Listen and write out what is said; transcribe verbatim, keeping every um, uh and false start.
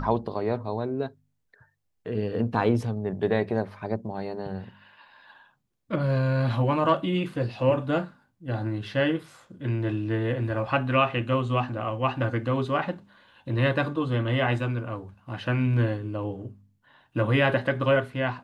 تحاول تغيرها، ولا آه، انت عايزها من البداية كده في حاجات معينة؟ أه هو أنا رأيي في الحوار ده، يعني شايف إن اللي إن لو حد راح يتجوز واحدة أو واحدة هتتجوز واحد، إن هي تاخده زي ما هي عايزاه من الأول. عشان لو لو هي هتحتاج تغير فيها